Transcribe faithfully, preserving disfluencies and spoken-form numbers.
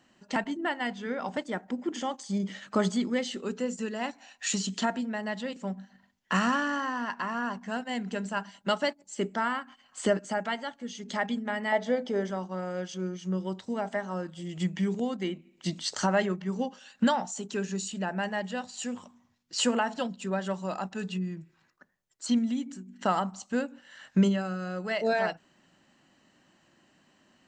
Cabin manager, en fait, il y a beaucoup de gens qui, quand je dis, ouais, je suis hôtesse de l'air, je suis cabin manager, ils font, ah, ah, quand même, comme ça. Mais en fait, c'est pas, ça, ça veut pas dire que je suis cabin manager, que genre, euh, je, je me retrouve à faire euh, du, du bureau, des, du, du travail au bureau. Non, c'est que je suis la manager sur, sur l'avion, tu vois, genre, euh, un peu du team lead, enfin, un petit peu. Mais, euh, ouais, Ouais. enfin,